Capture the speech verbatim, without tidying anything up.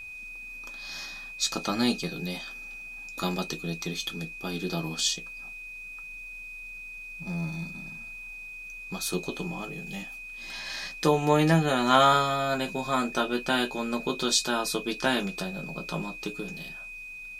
仕方ないけどね、頑張ってくれてる人もいっぱいいるだろうし、うーんまあそういうこともあるよねと思いながらな、ね、ご飯食べたい、こんなことしたい、遊びたいみたいなのが溜まってくるね。